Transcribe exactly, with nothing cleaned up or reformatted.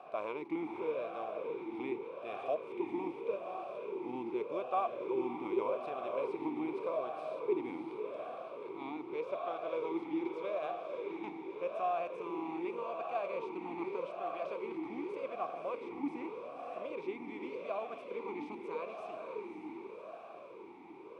daher gelaufen, äh, Kopf durchlüften und äh, gut an. Und ja, jetzt haben wir die Presse von Grüns gehabt, jetzt bin ich müde. Ah, besser Bödel als wir zwei. Hat es einen Lingelabend gegeben gestern noch nach dem Spiel. Wie hast du eigentlich cool gesehen? Ich bin nach dem Match raus. Von mir ist irgendwie wie, wie alle drüber, ist schon zehn gewesen.